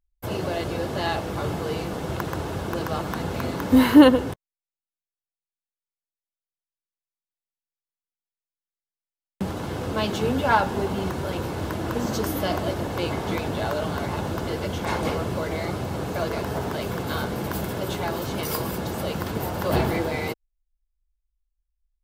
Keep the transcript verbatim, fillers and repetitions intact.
See what I do with that. Probably live off my hands. My dream job would be like, this is just that, like a big dream job that'll never happen, would be like a travel reporter for like a like um a travel channel, just like go everywhere.